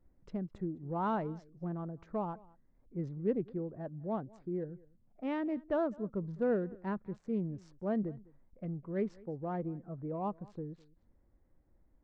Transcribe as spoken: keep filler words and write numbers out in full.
attempt to rise when on a trot is ridiculed at once here, and it does look absurd after seeing the splendid and graceful riding of the officers.